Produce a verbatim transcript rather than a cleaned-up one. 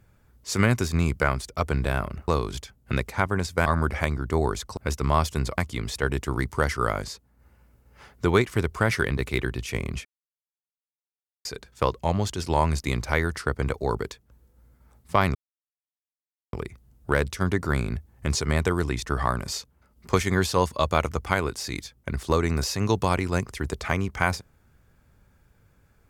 Samantha's knee bounced up and down, closed, and the cavernous armored hangar doors closed as Demosthenes' vacuum started to repressurize. The wait for the pressure indicator to change it felt almost as long as the entire trip into orbit. Finally, red turned to green, and Samantha released her harness, pushing herself up out of the pilot's seat and floating the single body length through the tiny passenger